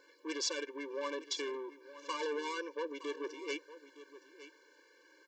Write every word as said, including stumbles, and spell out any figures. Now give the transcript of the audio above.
we decided we wanted to follow on what we did with the eight